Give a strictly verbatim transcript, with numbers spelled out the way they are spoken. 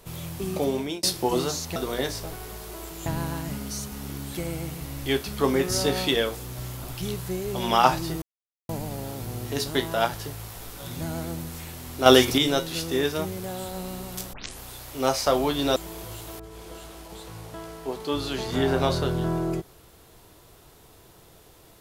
com minha esposa, que é a doença, e eu te prometo ser fiel, amar-te, respeitar-te, na alegria e na tristeza, na saúde e na por todos os dias da nossa vida.